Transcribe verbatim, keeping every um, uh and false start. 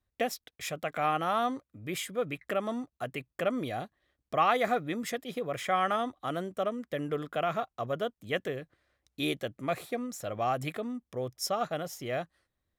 टेस्ट्शतकानां विश्वविक्रमम् अतिक्रम्य प्रायः विंशतिः वर्षाणाम् अनन्तरं तेण्डुल्करः अवदत् यत् एतत् मह्यं सर्वाधिकं प्रोत्साहनस्य